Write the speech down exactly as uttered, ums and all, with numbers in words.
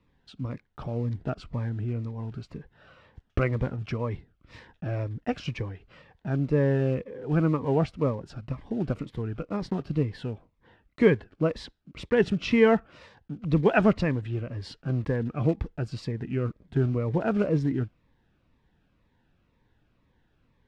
It's my calling. That's why I'm here in the world, is to bring a bit of joy, um, extra joy. And uh, when I'm at my worst, well, it's a whole different story, but that's not today. So good. Let's spread some cheer, whatever time of year it is. And um, I hope, as I say, that you're doing well, whatever it is that you're